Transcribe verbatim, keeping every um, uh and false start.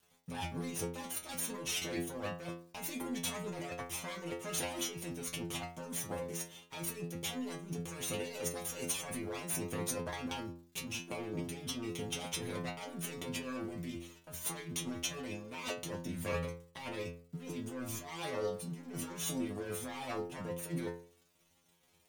that reason. That's, that's real straightforward. But I think when you're talking about a prominent person, I actually think this can cut both ways. I think depending on who the person is, let's say it's Harvey Weinstein, for example, I'm, I'm engaging in conjecture here, but I would think the juror would be afraid to return a not guilty verdict on a really reviled, universally reviled public figure.